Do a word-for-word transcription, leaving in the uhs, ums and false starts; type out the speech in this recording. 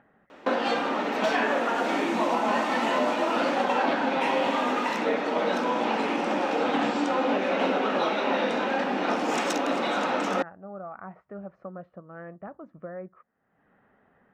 Yeah, no, no, I still have so much to learn. That was very cool.